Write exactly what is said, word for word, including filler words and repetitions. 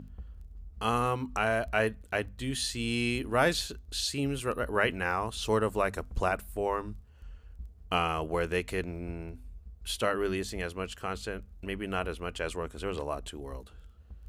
Um, I, I I do see Rise seems r- right now sort of like a platform uh, where they can start releasing as much content, maybe not as much as World, because there was a lot to World.